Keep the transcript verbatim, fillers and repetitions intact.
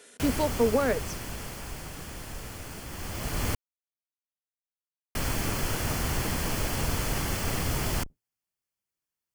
Too full for words.